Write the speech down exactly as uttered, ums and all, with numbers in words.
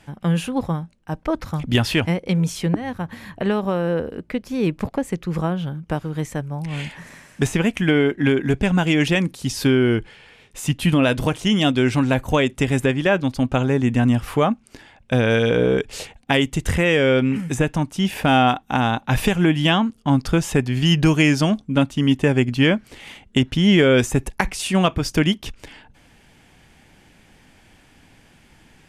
un jour apôtre, bien sûr, et missionnaire. Alors, euh, que dit et pourquoi cet ouvrage paru récemment euh... ben, c'est vrai que le, le, le père Marie-Eugène, qui se situe dans la droite ligne hein, de Jean de la Croix et de Thérèse d'Avila, dont on parlait les dernières fois, euh, a été très euh, attentif à, à, à faire le lien entre cette vie d'oraison, d'intimité avec Dieu, et puis euh, cette action apostolique.